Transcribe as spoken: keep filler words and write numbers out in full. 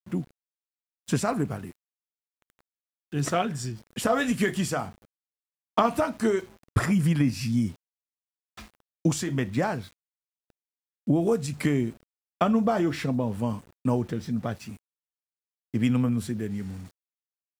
tout. C'est ça le parler. C'est ça le dit. Ça veut dire que qui ça? En tant que privilégié, ou c'est médias, ou on dit que on nous bat au chambre en vent dans l'hôtel c'est nous parti. Et puis nous-mêmes nous c'est dernier monde.